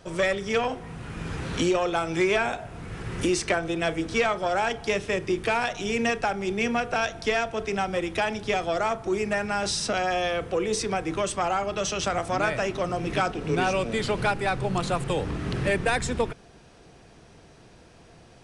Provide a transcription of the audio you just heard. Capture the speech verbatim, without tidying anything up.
Βέλγιο, η Ολλανδία, η σκανδιναβική αγορά και θετικά είναι τα μηνύματα και από την αμερικάνικη αγορά που είναι ένας ε, πολύ σημαντικός παράγοντας όσον αφορά ναι. τα οικονομικά του τουρισμού. Να ρωτήσω κάτι ακόμα σε αυτό. Εντάξει το...